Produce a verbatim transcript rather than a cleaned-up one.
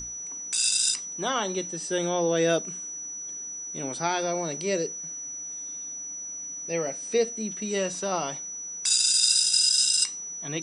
Now I can get this thing all the way up, you know, as high as I want to get it. They were at fifty P S I.